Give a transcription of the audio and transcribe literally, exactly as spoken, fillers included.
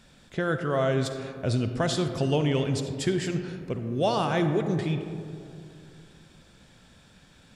Characterized as an oppressive colonial institution, but why wouldn't he